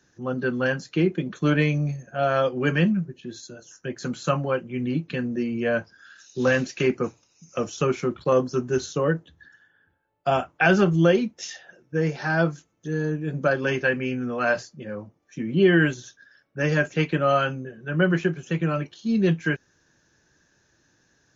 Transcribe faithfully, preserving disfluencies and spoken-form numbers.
London landscape, including uh, women, which is uh, makes them somewhat unique in the uh, landscape of, of social clubs of this sort. Uh, as of late, they have, uh, and by late I mean in the last you know few years, they have taken on, their membership has taken on a keen interest